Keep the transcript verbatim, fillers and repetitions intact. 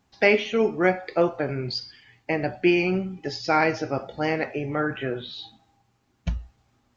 A spatial rift opens, and a being the size of a planet emerges.